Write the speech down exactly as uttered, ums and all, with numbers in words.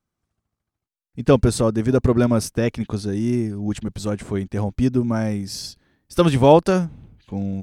Então, pessoal, devido a problemas técnicos aí, o último episódio foi interrompido, mas estamos de volta com